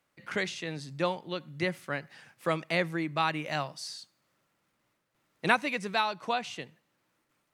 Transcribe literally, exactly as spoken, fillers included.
Christians don't look different from everybody else? And I think it's a valid question.